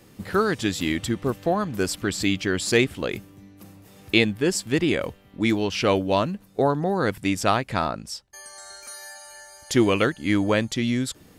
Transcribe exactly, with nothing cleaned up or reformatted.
encourages you to perform this procedure safely. In this video, we will show one or more of these icons. To alert you when to use